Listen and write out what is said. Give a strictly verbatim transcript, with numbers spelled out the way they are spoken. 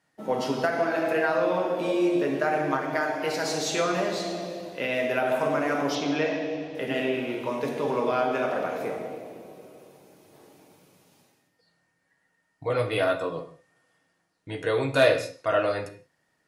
Consultar con el entrenador e intentar enmarcar esas sesiones eh, de la mejor manera posible en el contexto global de la preparación. Buenos días a todos. Mi pregunta es, para los